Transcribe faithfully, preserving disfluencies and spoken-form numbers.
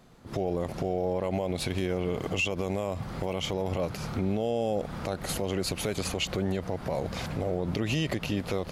Поле по роману Сергея Жадана «Ворошиловград». Но так сложились обстоятельства, что не попал. Но вот другие какие-то